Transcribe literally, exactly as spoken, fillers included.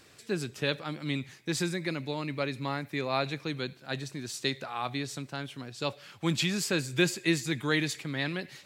As a tip, I mean, this isn't going to blow anybody's mind theologically, but I just need to state the obvious sometimes for myself. When Jesus says this is the greatest commandment,